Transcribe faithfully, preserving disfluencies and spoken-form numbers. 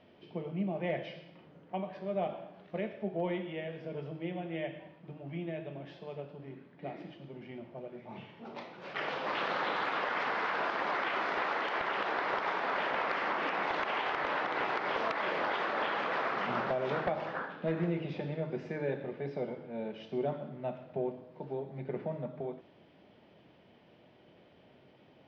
ko jo nima več. Ampak seveda predpogoj je za razumevanje domovine, da imaš seveda tudi klasično družino. Hvala lepa. Hvala lepa. Edini, ki še nima besede, je profesor Šturam. Na pot, ko bo mikrofon na pot.